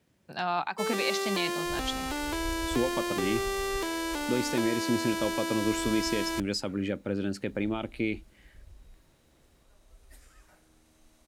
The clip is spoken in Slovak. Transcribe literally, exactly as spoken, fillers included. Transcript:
uh, ako keby ešte nejednoznačný. Sú opatrní. Do istej miery si myslím, že tá opatrnosť už súvisí aj s tým, že sa blížia prezidentské primárky.